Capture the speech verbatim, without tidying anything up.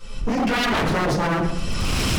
You can drive my clothes now.